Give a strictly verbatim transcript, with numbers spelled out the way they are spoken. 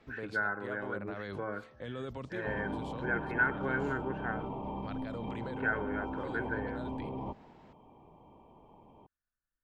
Santiago Bernabéu. Pues, en lo deportivo, eh, pues eso, y al final fue una cosa. Marcaron primero. Que hago actualmente.